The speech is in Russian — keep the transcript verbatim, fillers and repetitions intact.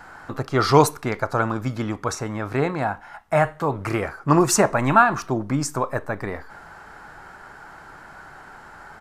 Но такие жесткие, которые мы видели в последнее время, это грех. Но мы все понимаем, что убийство – это грех.